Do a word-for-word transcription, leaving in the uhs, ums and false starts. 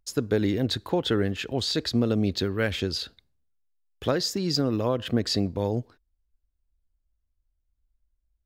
the belly into quarter inch or six millimeter rashers. Place these in a large mixing bowl.